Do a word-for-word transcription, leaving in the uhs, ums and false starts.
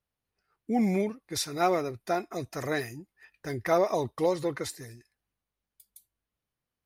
Un mur que s'anava adaptant al terreny tancava el clos del castell.